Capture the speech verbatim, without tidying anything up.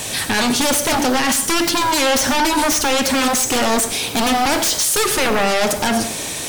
Um, he has spent the last thirteen years honing his storytelling skills in a much safer world of